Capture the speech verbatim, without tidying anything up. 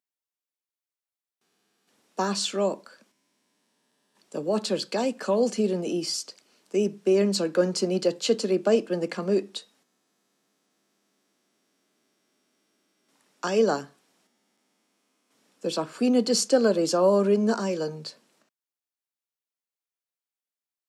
Bass Rock. The water's gae cauld here in the east. They bairns are going to need a chittery bite when they come out. Islay. There's a wheen of distilleries all round the island.